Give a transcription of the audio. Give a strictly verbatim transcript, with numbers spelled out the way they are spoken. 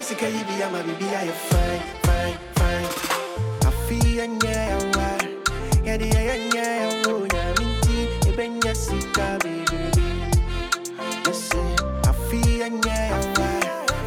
Se que vivia ma bibia e fine, fine, fine. Afia nya wa, ya di ya nya wo nya minti e benya sika baby. Yes, afia nya wa,